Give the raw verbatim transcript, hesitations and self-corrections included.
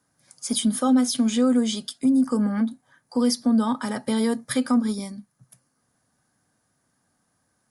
C'est une formation géologique unique au monde, correspondant à la période précambrienne.